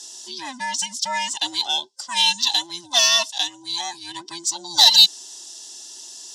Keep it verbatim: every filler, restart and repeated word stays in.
We are embarrassing stories, and we all cringe, and we laugh, and we want you to bring some light.